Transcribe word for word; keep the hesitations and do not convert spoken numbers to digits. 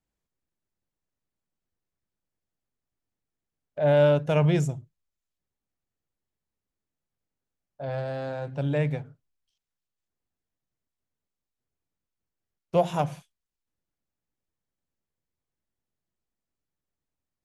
آه، ترابيزة. آه، تلاجة. تحف.